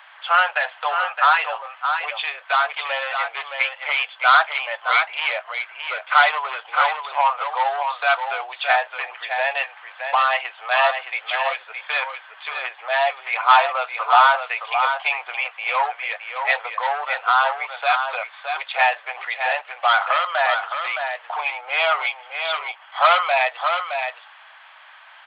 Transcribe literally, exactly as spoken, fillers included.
term that's stolen item, which is documented in this eight-page document right here. The title is Notes on the Gold Scepter, which has been presented by His Majesty George the Fifth to His Majesty Haile Selassie, King of Kings of Ethiopia, and the Gold and Ivory Scepter, which has been presented by Her Majesty Queen Mary to Her Majesty